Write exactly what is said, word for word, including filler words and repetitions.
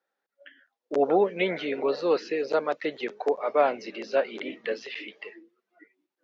ubu n'ingingo zose z'amategeko abanziriza iri ndazifite